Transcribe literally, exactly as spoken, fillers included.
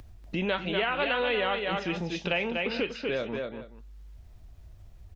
die nach jahrelanger Jagd inzwischen streng geschützt werden.